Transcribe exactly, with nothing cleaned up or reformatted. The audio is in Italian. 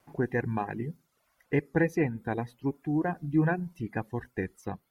acque termali e presenta la struttura di un'antica fortezza.